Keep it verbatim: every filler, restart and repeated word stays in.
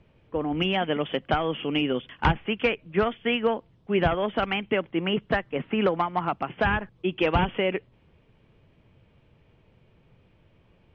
economía de los Estados Unidos. Así que yo sigo cuidadosamente optimista que sí lo vamos a pasar y que va a ser